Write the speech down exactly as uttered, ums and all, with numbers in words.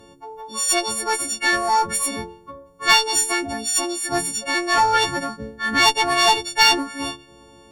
一斉に過ごす時間を多くする。飼い主さんと一緒に過ごす時間が多いほど甘えてもらえる機会も増え